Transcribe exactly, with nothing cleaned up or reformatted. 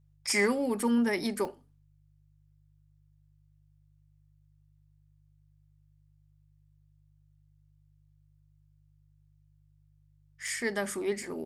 植物中的一种。是的，属于植物。